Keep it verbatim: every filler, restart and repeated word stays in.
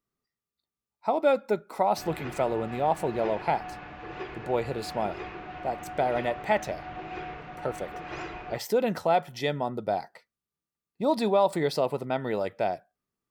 How about the cross-looking fellow in the awful yellow hat? The boy hid a smile. That's Baronet Petter. Perfect. I stood and clapped Jim on the back. You'll do well for yourself with a memory like that.